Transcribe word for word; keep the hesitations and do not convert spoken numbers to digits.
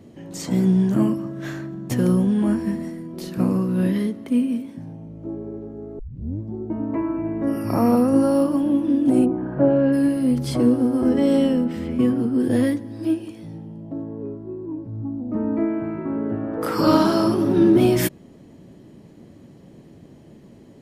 To know too much already. I'll only hurt you if you let me. Call me.